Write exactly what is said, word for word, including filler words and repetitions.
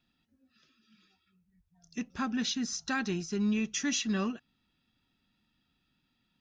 It publishes studies in nutritional